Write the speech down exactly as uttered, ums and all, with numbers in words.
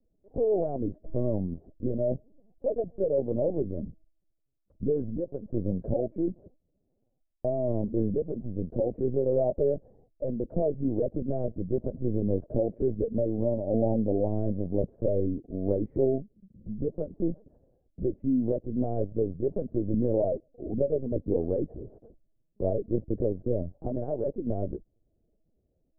pull around these terms, you know. Like I've said over and over again, there's differences in cultures. Um, there's differences in cultures that are out there. And because you recognize the differences in those cultures that may run along the lines of, let's say, racial differences, that you recognize those differences and you're like, well, that doesn't make you a racist, right? Just because, yeah, I mean, I recognize it.